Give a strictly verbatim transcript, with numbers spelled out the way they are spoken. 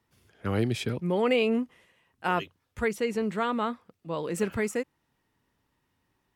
How are you, Michelle? Morning. Uh, pre-season drama. Well, is it a pre-season?